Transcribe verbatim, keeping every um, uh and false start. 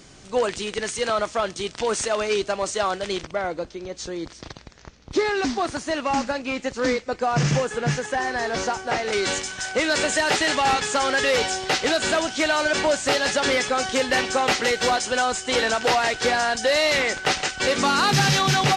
Gold teeth in the skin on the front teeth. Pussy away eat, I must say underneath Burger King you treat. Kill the pussy Silverhawk and get it rate. Because the pussy not the sign and a shot dilate. If not to say a Silverhawk sound and do it. If not to say we kill all of the pussy in a Jamaica and kill them complete. Watch me now stealing a boy can't do it. If I have a you know